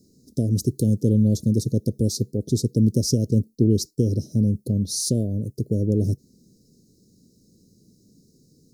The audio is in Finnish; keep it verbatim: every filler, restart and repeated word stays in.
tahmasti kääntelyä naiskentässä kautta pressiboksissa, että mitä Seattle tulisi tehdä hänen kanssaan, että kun ei voi lähteä.